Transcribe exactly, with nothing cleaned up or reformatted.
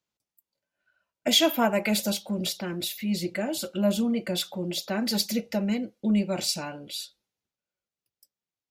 Això fa d'aquestes constants físiques les úniques constants estrictament universals.